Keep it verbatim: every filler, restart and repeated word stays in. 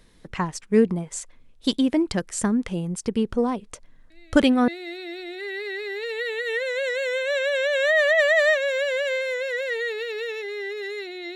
past rudeness. He even took some pains to be polite, putting on